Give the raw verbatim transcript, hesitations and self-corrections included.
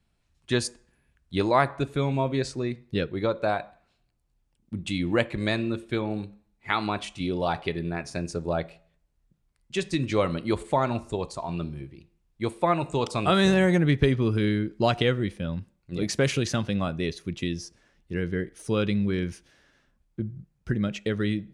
Just, you like the film, obviously. Yep. We got that. Do you recommend the film? How much do you like it in that sense of like, just enjoyment? Your final thoughts on the movie. Your final thoughts on the I mean, film. There are going to be people who like every film, yeah. especially something like this, which is, you know, very flirting with pretty much every